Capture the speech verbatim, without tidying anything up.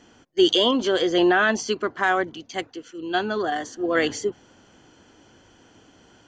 The Angel is a non-superpowered detective who nonetheless wore a super